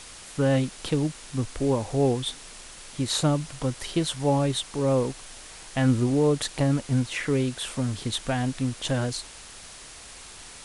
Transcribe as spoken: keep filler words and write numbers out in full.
They killed the poor horse. He sobbed, but his voice broke, and the words came in shrieks from his panting chest.